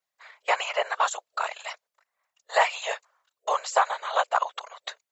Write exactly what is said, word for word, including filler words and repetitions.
ja niiden asukkaille. Lähiö on sanana latautunut.